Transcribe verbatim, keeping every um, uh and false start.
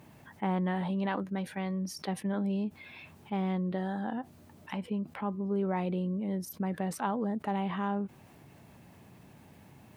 and uh, hanging out with my friends, definitely. And uh, I think probably writing is my best outlet that I have.